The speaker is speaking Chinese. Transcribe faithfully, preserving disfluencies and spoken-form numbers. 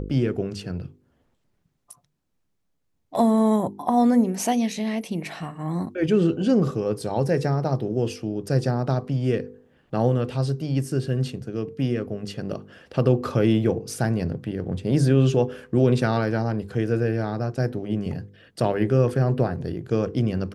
毕业工签的。哦哦，那你们三年时间还挺长。对，就是任何只要在加拿大读过书，在加拿大毕业，然后呢，他是第一次申请这个毕业工签的，他都可以有三年的毕业工签。意思就是说，如果你想要来加拿大，你可以在在加拿大再读一年，找一个非常短的一个一年的。